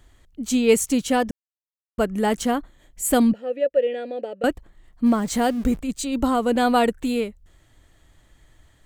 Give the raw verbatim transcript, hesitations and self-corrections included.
जी.एस.टी.च्या बदलाच्या संभाव्य परिणामाबाबत माझ्यात भीतीची भावना वाढतेय.